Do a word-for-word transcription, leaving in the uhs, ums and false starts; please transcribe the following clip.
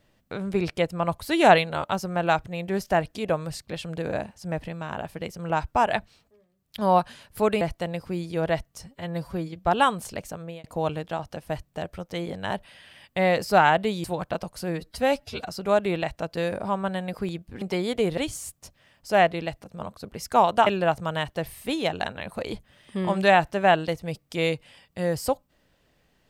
Vilket man också gör inom, alltså med löpning. Du stärker ju de muskler som, du är, som är primära för dig som löpare. Och får du rätt energi och rätt energibalans liksom, med kolhydrater, fetter, proteiner, eh, så är det ju svårt att också utveckla. Så då är det ju lätt att du, har man energi inte i dig rist, så är det ju lätt att man också blir skadad. Eller att man äter fel energi. Mm. Om du äter väldigt mycket eh, socker,